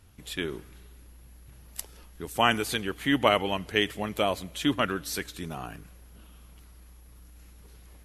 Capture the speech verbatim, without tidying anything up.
two. You'll find this in your Pew Bible on page one thousand two hundred sixty-nine.